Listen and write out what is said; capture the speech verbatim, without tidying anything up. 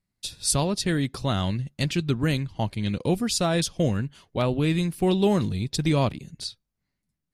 solitary clown entered the ring honking an oversized horn while waving forlornly to the audience.